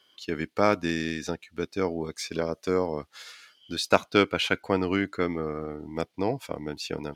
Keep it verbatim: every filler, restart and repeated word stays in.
qu'il n'y avait pas des incubateurs ou accélérateurs de start-up à chaque coin de rue comme euh, maintenant, enfin, même s'il y en a